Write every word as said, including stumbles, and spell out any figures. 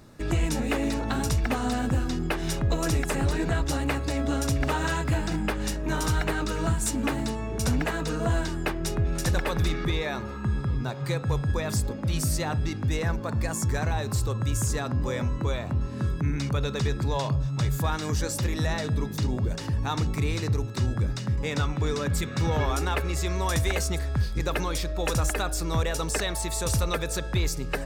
Генуею обладом улетел инопланетный блондвага, но она была со мной, она была. Это под ви пи эн на ка пэ пэ в сто пятьдесят би пи эм, пока сгорают сто пятьдесят бэ эм пэ. М-м, под это петло мои фаны уже стреляют друг в друга, а мы грели друг друга, и нам было тепло. Она внеземной вестник, и давно ищет повод остаться, но рядом с эм си все становится песней.